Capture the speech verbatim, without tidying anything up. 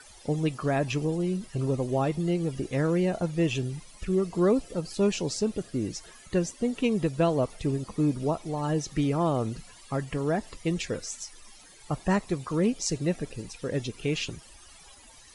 Only gradually, and with a widening of the area of vision, through a growth of social sympathies, does thinking develop to include what lies beyond our direct interests, a fact of great significance for education.